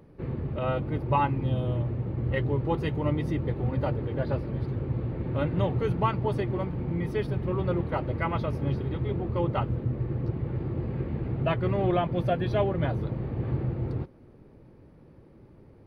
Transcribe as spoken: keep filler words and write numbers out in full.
câți bani poți economisi pe comunitate, cred că așa se numește. Nu, câți bani poți să economisești într-o lună lucrată, cam așa se numește videoclipul, căutați. Dacă nu l-am postat deja, urmează.